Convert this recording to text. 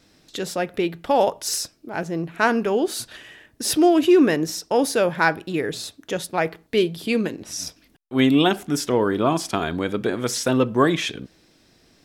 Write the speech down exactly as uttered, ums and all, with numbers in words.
Just like big pots, as in handles, small humans also have ears, just like big humans. We left the story last time with a bit of a celebration.